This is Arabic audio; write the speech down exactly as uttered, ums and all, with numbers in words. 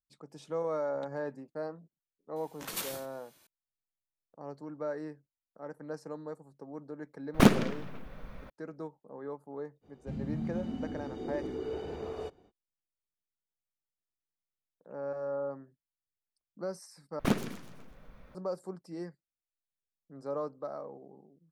مش كنتش اللي هو هادي، فاهم؟ هو كنت آه، على طول بقى ايه، عارف الناس اللي هم يقفوا في الطابور دول يتكلموا ولا ايه، يطردوا او يقفوا ايه متذنبين كده، ده كان انا في حياتي. آم، بس ف بقى طفولتي ايه، انذارات بقى